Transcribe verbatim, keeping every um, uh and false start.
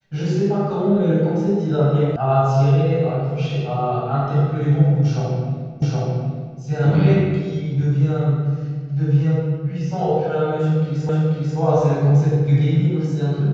Je sais pas comment, mais le concept, il arrive à attirer, à accrocher, à interpeller beaucoup de gens. gens. C'est un Ouais. mec qui devient, qui devient puissant au fur et à mesure qu'il soit, qu'il soit. C'est le concept de gaming, c'est un truc